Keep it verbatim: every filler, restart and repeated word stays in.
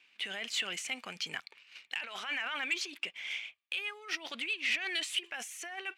culturelle sur les cinq continents. Alors, en avant la musique! Et aujourd'hui, je ne suis pas seule